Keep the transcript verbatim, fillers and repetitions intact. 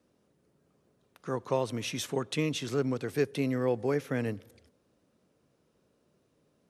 Girl calls me. She's fourteen. She's living with her fifteen-year-old boyfriend, and